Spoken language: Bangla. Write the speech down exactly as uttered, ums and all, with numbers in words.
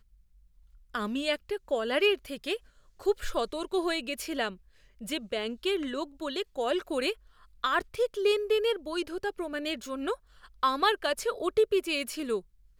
আমি একটা কলারের থেকে খুব সতর্ক হয়ে গেছিলাম যে ব্যাঙ্কের লোক বলে কল করে আর্থিক লেনদেনের বৈধতা প্রমাণের জন্য আমার কাছে ওটিপি চেয়েছিল।